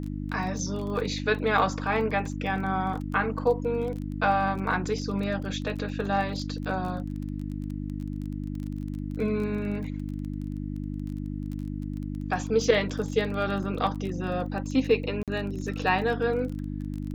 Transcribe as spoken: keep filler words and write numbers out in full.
Also ich würde mir Australien ganz gerne angucken. Ähm, an sich so mehrere Städte vielleicht. Äh, mh, was mich ja interessieren würde, sind auch diese Pazifikinseln, diese kleineren.